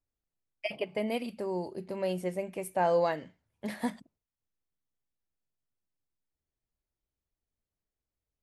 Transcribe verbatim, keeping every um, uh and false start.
Hay que tener y tú, y tú me dices en qué estado van.